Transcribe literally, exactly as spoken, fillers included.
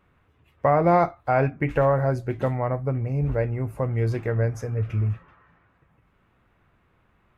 Pala Alpitour has become one of the main venue for music events in Italy.